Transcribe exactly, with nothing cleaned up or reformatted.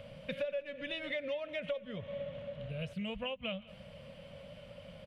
Sir, and you believe you can, no one can stop you? There's no problem.